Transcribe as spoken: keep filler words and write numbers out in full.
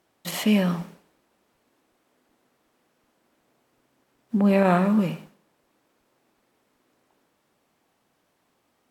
Feel, where are we?